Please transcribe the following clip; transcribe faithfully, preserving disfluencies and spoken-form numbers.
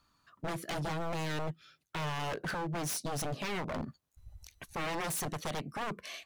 with a young man uh, who was using heroin for a real sympathetic group.